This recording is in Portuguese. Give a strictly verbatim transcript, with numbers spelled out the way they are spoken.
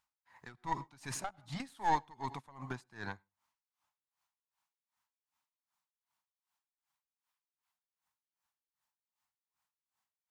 Eu tô, você sabe disso ou eu tô, ou eu tô falando besteira?